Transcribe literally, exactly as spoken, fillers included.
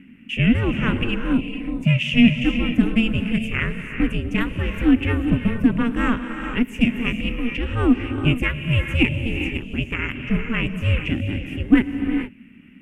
十六号闭幕。届时，中共总理李克强不仅将会做政府工作报告，而且在闭幕之后也将会见并且回答驻外记者的提问。